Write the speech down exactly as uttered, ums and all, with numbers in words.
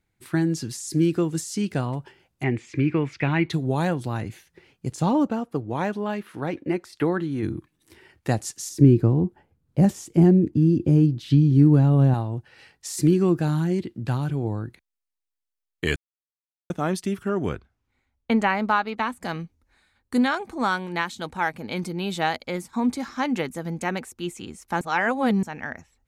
friends of Smeagol the Seagull and Smeagol's Guide to Wildlife. It's all about the wildlife right next door to you. That's Smeagol, S M E A G U L L, Smeagol Guide dot org. I'm Steve Curwood. And I'm Bobby Bascom. Gunung Pulang National Park in Indonesia is home to hundreds of endemic species found on Earth.